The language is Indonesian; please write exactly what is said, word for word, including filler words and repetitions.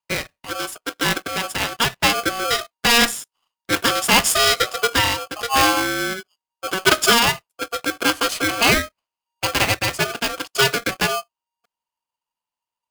Oke, sebentar akan saya akan tes visualisasi itu dengan bekerja profesional.